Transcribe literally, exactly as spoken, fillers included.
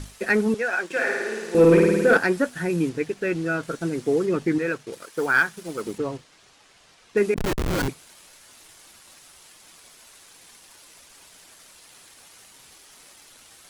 Anh không nhớ anh vừa mới tức là anh rất hay nhìn thấy cái tên uh, Sợ Săn Thành Phố, nhưng mà phim đấy là của châu Á chứ không phải của châu Âu. Tên đấy là